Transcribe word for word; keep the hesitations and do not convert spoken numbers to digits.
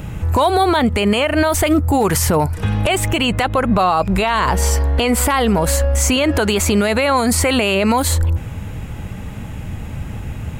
Cómo mantenernos en curso. Escrita por Bob Gass. En Salmos ciento diecinueve, once leemos: